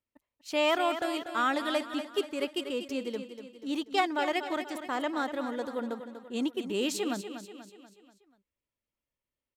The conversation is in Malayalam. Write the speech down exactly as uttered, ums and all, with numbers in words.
ഷെയർ ഓട്ടോയിൽ ആളുകളെ തിക്കി തിരക്കി കയറ്റിയതിലും ഇരിക്കാൻ വളരെ കുറച്ച് സ്ഥലം മാത്രമുള്ളതുകൊണ്ടും എനിക്ക് ദേഷ്യം വന്നു.